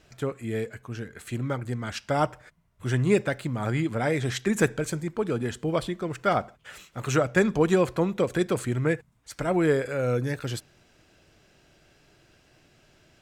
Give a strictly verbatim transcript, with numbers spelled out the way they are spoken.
je akože firma, kde má štát, akože nie je taký malý, vraj, že štyridsať percent podiel, kde je spoluvlastníkom štát. Akože a ten podiel v, tomto, v tejto firme spravuje e, nejaká, že